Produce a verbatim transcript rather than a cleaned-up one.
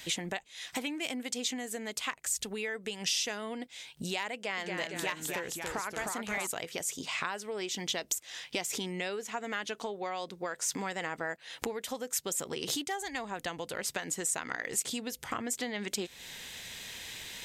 But I think the invitation is in the text. We are being shown yet again again, that, again, yes, yes, there's yes, progress, progress in Harry's life. Yes, he has relationships. Yes, he knows how the magical world works more than ever. But we're told explicitly, he doesn't know how Dumbledore spends his summers. He was promised an invitation.